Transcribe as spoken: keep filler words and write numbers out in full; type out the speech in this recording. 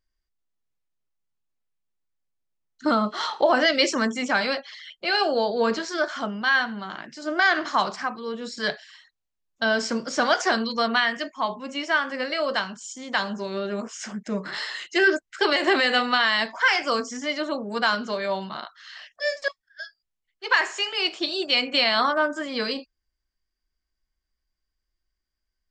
我好像也没什么技巧，因为因为我我就是很慢嘛，就是慢跑差不多就是呃什么什么程度的慢，就跑步机上这个六档七档左右这种速度，就是特别特别的慢。快走其实就是五档左右嘛，你把心率提一点点，然后让自己有一